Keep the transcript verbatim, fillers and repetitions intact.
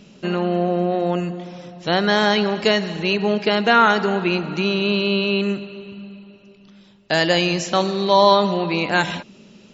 يعلنون فما يكذبك بعد بالدين أليس الله بأحكم